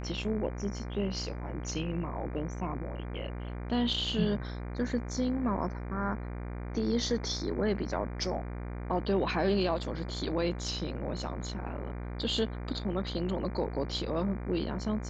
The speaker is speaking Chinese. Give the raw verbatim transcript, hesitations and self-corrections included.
其实我自己最喜欢金毛跟萨摩耶，但是嗯就是金毛它第一是体味比较重，哦，对，我还有一个要求是体味轻，我想起来了，就是不同的品种的狗狗体味会不一样，像